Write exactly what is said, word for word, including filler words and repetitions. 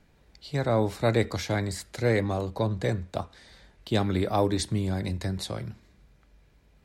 Hieraŭ Fradeko ŝajnis tre malkontenta, kiam li aŭdis miajn intencojn.